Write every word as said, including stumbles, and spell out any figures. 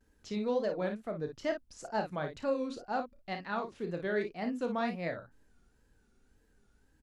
Tingle that went from the tips of my toes up and out through the very ends of my hair.